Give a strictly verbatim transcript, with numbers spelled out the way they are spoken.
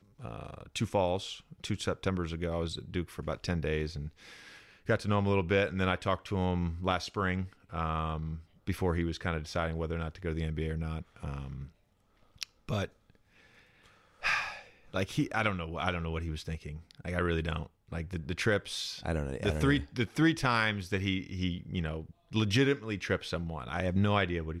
uh, two falls, two Septembers ago. I was at Duke for about ten days and got to know him a little bit. And then I talked to him last spring um, before he was kind of deciding whether or not to go to the N B A or not. Um, but like he, I don't know, I don't know what he was thinking. Like I really don't. Like the, the trips, I don't know. The I don't three, know. the three times that he he you know legitimately tripped someone. I have no idea what he